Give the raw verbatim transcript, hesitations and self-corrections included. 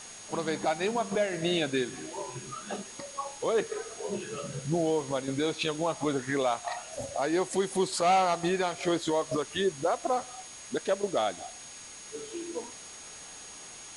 aproveitar nenhuma perninha dele. Oi? Não houve, Marinho. Deus tinha alguma coisa aqui lá. Aí eu fui fuçar, a Miriam achou esse óculos aqui, dá pra... dá quebra o galho.